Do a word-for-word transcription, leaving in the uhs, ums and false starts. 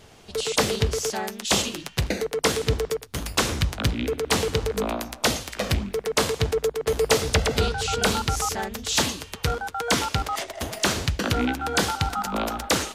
一零三七。一零三七。